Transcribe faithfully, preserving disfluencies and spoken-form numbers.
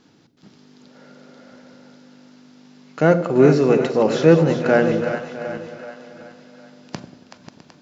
как вызвать волшебный камень?